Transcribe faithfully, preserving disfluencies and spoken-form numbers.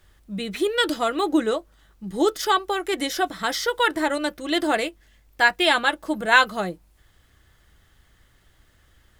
বিভিন্ন ধর্মগুলো ভূত সম্পর্কে যেসব হাস্যকর ধারণা তুলে ধরে তাতে আমার খুব রাগ হয়।